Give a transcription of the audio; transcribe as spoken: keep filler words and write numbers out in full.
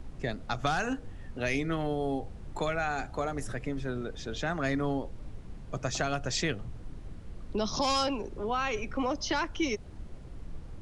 כן, אבל ראינו כל, ה, כל המשחקים של, של שם, ראינו אותה שרה את השיר. נכון, וואי, היא כמו צ'אקי.